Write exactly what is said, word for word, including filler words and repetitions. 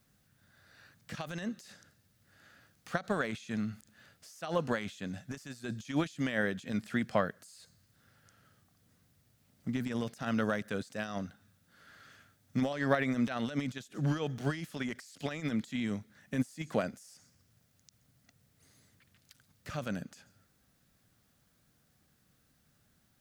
Covenant, preparation, celebration. This is a Jewish marriage in three parts. I'll give you a little time to write those down. And while you're writing them down, let me just real briefly explain them to you in sequence. Covenant.